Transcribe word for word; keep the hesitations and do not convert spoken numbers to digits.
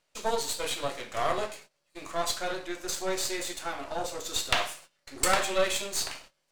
vegetables, especially like a garlic. You can cross-cut it, do it this way, saves you time on all sorts of stuff. Congratulations.